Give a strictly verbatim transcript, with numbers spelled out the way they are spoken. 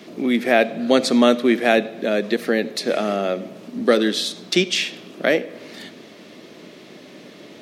We've had, once a month, we've had uh, different uh, brothers teach, right?